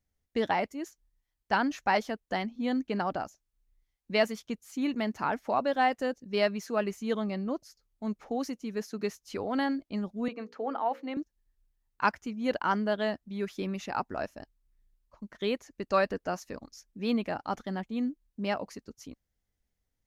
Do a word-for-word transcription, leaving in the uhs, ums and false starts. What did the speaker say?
bereit ist, dann speichert dein Hirn genau das. Wer sich gezielt mental vorbereitet, wer Visualisierungen nutzt und positive Suggestionen in ruhigem Ton aufnimmt, aktiviert andere biochemische Abläufe. Konkret bedeutet das für uns weniger Adrenalin, mehr Oxytocin.